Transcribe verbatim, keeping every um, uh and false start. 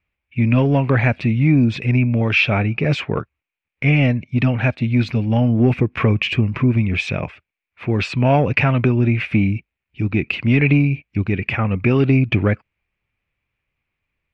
You no longer have to use any more shoddy guesswork, and you don't have to use the lone wolf approach to improving yourself. For a small accountability fee, you'll get community, you'll get accountability directly